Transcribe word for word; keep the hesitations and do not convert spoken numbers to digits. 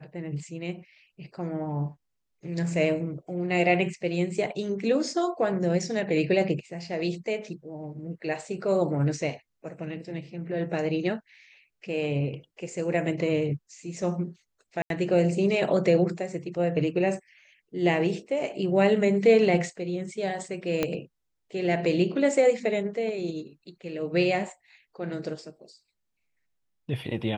en el cine es como, no sé, un- una gran experiencia, incluso cuando es una película que quizás ya viste, tipo un clásico, como, no sé, por ponerte un ejemplo, El Padrino, que, que seguramente si sos fanático del cine o te gusta ese tipo de películas, la viste, igualmente la experiencia hace que, que la película sea diferente y, y que lo veas con otros ojos. Definitivamente.